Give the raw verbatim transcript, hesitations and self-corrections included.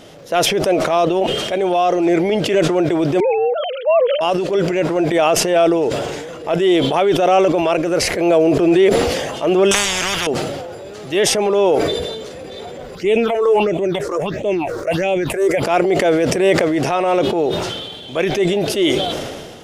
శాశ్వతం కాదు. కానీ వారు నిర్మించినటువంటి ఉద్యమం ఆదుకొల్పినటువంటి ఆశయాలు అది భావితరాలకు మార్గదర్శకంగా ఉంటుంది. అందువల్ల ఈరోజు దేశంలో కేంద్రంలో ఉన్నటువంటి ప్రభుత్వం ప్రజా వ్యతిరేక కార్మిక వ్యతిరేక విధానాలకు బరి తెగించి